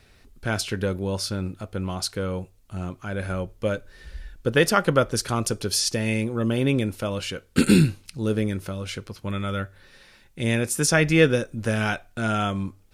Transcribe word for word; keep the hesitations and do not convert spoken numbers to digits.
Pastor Doug Wilson up in Moscow, um, Idaho. But but they talk about this concept of staying, remaining in fellowship, living in fellowship with one another. And it's this idea that that um,